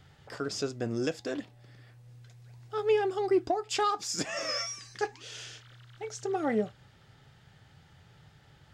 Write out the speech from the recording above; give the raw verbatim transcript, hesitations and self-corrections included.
Curse has been lifted. Mommy, I'm hungry pork chops! Thanks to Mario.